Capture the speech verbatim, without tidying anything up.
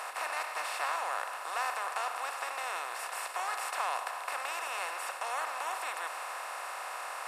Connect the shower, lather up with the news, sports talk, comedians, or movie reviews.